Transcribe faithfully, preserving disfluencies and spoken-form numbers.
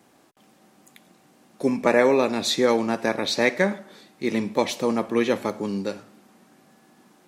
Compareu la nació a una terra seca i l'impost a una pluja fecunda.